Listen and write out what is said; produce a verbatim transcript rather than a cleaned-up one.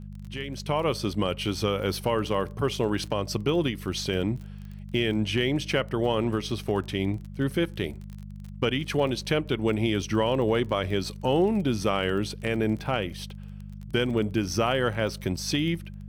James taught us as much as uh, as far as our personal responsibility for sin in James chapter one, verses fourteen through fifteen. But each one is tempted when he is drawn away by his own desires and enticed. Then when desire has conceived,